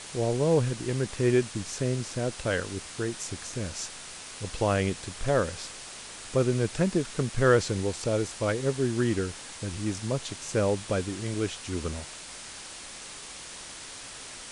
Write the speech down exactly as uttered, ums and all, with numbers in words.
Boileau had imitated the same satire with great success, applying it to Paris, but an attentive comparison will satisfy every reader that he is much excelled by the English Juvenal.